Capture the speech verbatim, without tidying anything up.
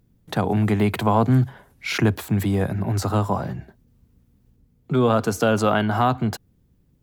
umgelegt worden, schlüpfen wir in unsere Rollen. Du hattest also einen harten Tag.